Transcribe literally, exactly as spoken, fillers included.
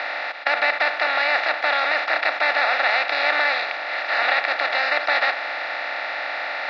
बेटा तुम मैया से प्रॉमिस करके पैदा हो रहे कि ये माई हमरा के तो जल्दी पैदा